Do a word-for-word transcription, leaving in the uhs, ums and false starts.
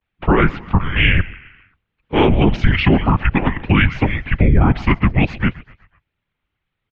Prize for me. Uh, love seeing Sean Murphy behind the plate. Some people were upset that Will Smith